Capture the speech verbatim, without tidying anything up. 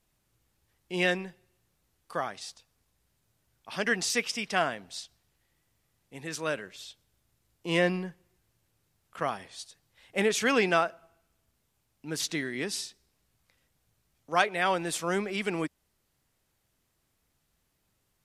in Christ. one hundred sixty times in his letters. In Christ. And it's really not mysterious. Right now in this room, even with